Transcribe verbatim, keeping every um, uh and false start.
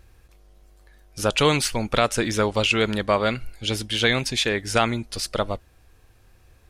"Zacząłem swą pracę i zauważyłem niebawem, że zbliżający się egzamin to sprawa